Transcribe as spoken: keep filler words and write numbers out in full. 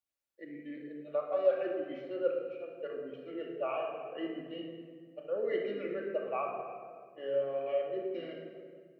ان ان لو اي حد بيشتغل في شركه او بيشتغل كعامل في اي مكان، انه هو يتابع مكتب العمل. آه، لان انت